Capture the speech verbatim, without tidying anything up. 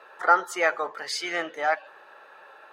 Frantziako presidenteak